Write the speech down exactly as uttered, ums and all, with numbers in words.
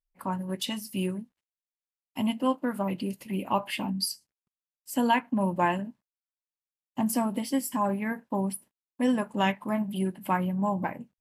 icon, which is View, and it will provide you three options. Select Mobile, and so this is how your post will look like when viewed via mobile.